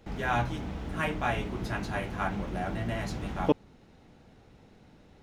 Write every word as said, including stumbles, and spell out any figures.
ยาที่ให้ไปคุณชาญชัยทานหมดแล้วแน่ๆใช่ไหมครับ